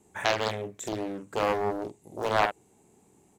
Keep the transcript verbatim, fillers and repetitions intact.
having to go without